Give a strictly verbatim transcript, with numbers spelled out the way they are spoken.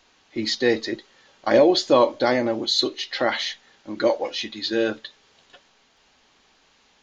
He stated, "I always thought Diana was such trash and got what she deserved".